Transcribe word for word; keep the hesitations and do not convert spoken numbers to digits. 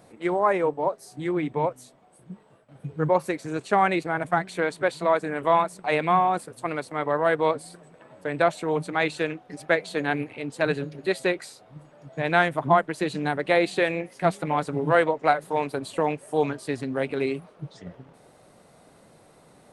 U I or bots, U E bots. Robotics is a Chinese manufacturer specializing in advanced A M Rs, autonomous mobile robots, for industrial automation, inspection, and intelligent logistics. They're known for high precision navigation, customizable robot platforms, and strong performances in regularly